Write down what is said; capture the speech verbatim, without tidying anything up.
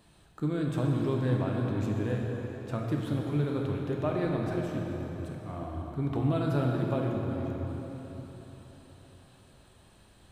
그러면 전 유럽의 많은 도시들에 장티푸스나 콜레라가 돌 때 파리에 가면 살 수 있는 거죠. 아, 그러면 돈 많은 사람들이 파리로 가요.